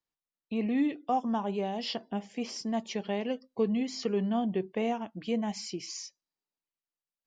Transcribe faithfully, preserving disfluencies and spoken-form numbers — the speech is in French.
Il eut hors mariage un fils naturel connu sous le nom de Père Bienassis.